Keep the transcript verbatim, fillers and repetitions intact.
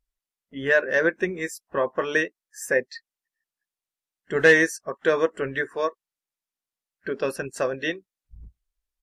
Here everything is properly set. Today is October twenty-fourth, two thousand seventeen.